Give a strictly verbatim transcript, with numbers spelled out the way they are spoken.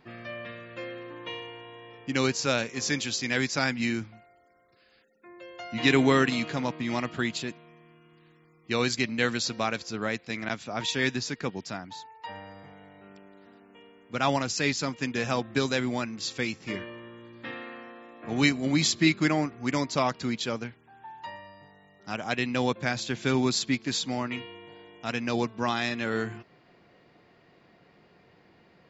You know, it's uh, it's interesting. Every time you you get a word and you come up and you want to preach it, you always get nervous about if it's the right thing. And I've I've shared this a couple times. But I want to say something to help build everyone's faith here. When we when we speak, we don't we don't talk to each other. I, I didn't know what Pastor Phil would speak this morning. I didn't know what Brian or